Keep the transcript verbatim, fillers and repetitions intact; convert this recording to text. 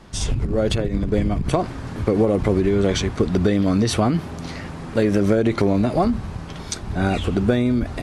Rotating the beam up top, but what I'd probably do is actually put the beam on this one, leave the vertical on that one, uh, put the beam